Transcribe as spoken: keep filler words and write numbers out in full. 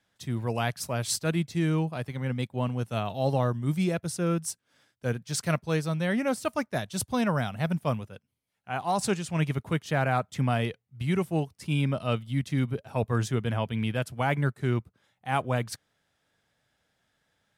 to relax slash study to. I think I'm going to make one with uh, all our movie episodes that it just kind of plays on there. You know, stuff like that. Just playing around, having fun with it. I also just want to give a quick shout out to my beautiful team of YouTube helpers who have been helping me. That's Wagner Coop at Wags.